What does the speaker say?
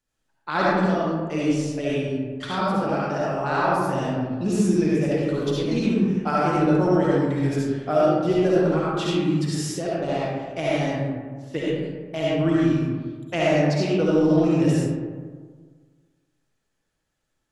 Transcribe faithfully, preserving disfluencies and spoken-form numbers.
I become a, a confidant that allows them, this is an executive coach, and even uh, in the program, because uh, give them an opportunity to step back and think and breathe and take the loneliness